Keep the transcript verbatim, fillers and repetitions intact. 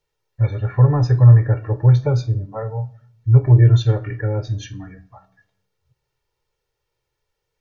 Las reformas económicas propuestas, sin embargo, no pudieron ser aplicadas en su mayor parte.